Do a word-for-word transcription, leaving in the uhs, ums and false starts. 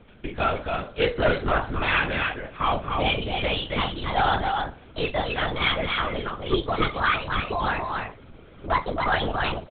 because uh, it does not matter how many they can us. It does not matter how many people have lied for. What's the point?